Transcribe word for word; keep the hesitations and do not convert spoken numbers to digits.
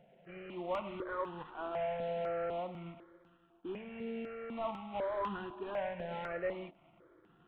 والأرحام إن الله كان عليكم